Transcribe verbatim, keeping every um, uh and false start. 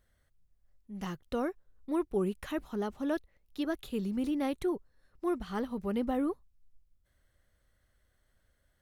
Doctor, মোৰ পৰীক্ষাৰ ফলাফলত কিবা খেলিমেলি নাইতো? মোৰ ভাল হ'বনে বাৰু?